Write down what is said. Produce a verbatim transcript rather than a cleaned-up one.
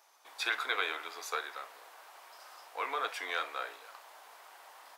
제일 큰 애가 열여섯 살이라는 거 얼마나 중요한 나이야.